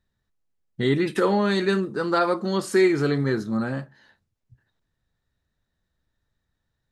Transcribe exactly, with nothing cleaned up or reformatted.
Ele, então, ele andava com vocês ali mesmo, né?